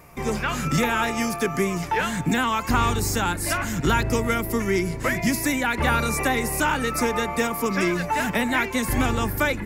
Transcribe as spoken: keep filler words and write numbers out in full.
Yeah, I used to be. Now I call the shots like a referee. You see, I gotta stay solid to the death of me. And I can smell a fake